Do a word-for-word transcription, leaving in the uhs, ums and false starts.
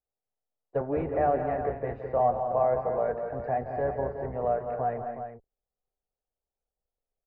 The Weird Al Yankovic song "Virus Alert" contains several similar claims.